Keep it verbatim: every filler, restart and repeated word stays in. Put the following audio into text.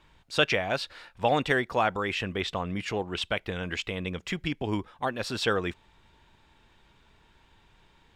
such as voluntary collaboration based on mutual respect and understanding of two people who aren't necessarily